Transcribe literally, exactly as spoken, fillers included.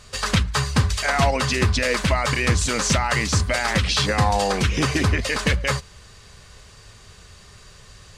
É o D J Fabrício Satisfaction.